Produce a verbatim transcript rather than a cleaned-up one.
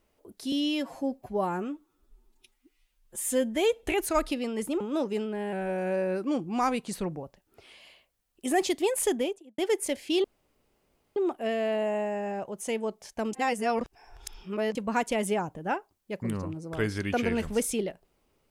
Кі Ху Кван сидить, тридцять років він не знімав, ну, він е, ну, мав якісь роботи. І, значить, він сидить і дивиться фільм, е, оцей от, там, багаті азіати, да? Як вони no, там називають? Там, де в них весілля.